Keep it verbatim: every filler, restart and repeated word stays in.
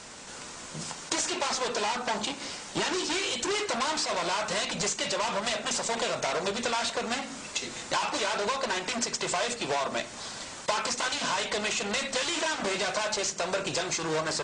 किसके पास वो इत्तलात पहुंची? यानी ये इतने तमाम सवालात हैं कि जिसके जवाब हमें अपने सफों के गद्दारों में भी तलाश करने हैं। आपको याद होगा कि नाइनटीन सिक्सटी फाइव की वॉर में पाकिस्तानी हाई कमीशन ने टेलीग्राम भेजा था छह सितंबर की जंग शुरू होने से